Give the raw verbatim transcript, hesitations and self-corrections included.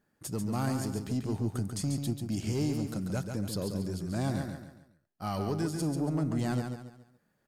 to the minds of the people who continue to behave and conduct themselves in this manner. Uh, what is the woman, Brianna?